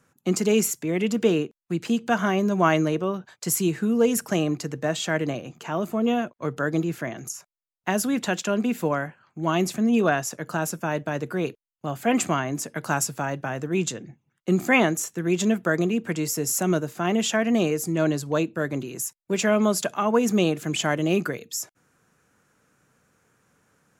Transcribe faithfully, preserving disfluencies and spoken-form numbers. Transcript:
In today's spirited debate, we peek behind the wine label to see who lays claim to the best Chardonnay, California or Burgundy, France. As we've touched on before, wines from the U S are classified by the grape, while French wines are classified by the region. In France, the region of Burgundy produces some of the finest Chardonnays known as white Burgundies, which are almost always made from Chardonnay grapes.